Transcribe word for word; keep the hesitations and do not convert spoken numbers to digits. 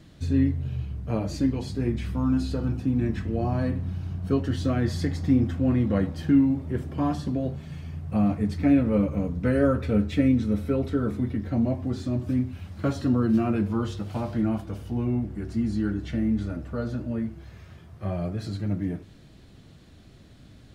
See, uh, single stage furnace, seventeen inch wide, filter size sixteen twenty by two if possible. Uh, it's kind of a, a bear to change the filter. If we could come up with something. Customer not adverse to popping off the flue. It's easier to change than presently. Uh, this is going to be a